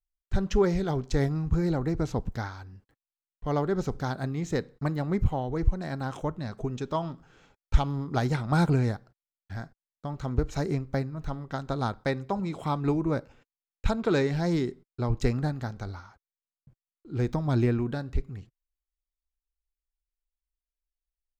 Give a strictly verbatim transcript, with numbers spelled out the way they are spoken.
ท่านช่วยให้เราเจ๊งเพื่อให้เราได้ประสบการณ์พอเราได้ประสบการณ์อันนี้เสร็จมันยังไม่พอไว้เพราะในอนาคตเนี่ยคุณจะต้องทำหลายอย่างมากเลยอะนะฮะต้องทำเว็บไซต์เองเป็นต้องทำการตลาดเป็นต้องมีความรู้ด้วยท่านก็เลยให้เราเจ๊งด้านการตลาดเลยต้องมาเรียนรู้ด้านเทคนิค